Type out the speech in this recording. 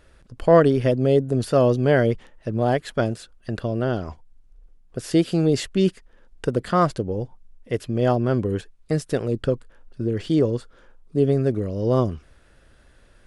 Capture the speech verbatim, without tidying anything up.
The party had made themselves merry at my expense until now. But seeking me speak to the constable, its male members instantly took to their heels, leaving the girl alone.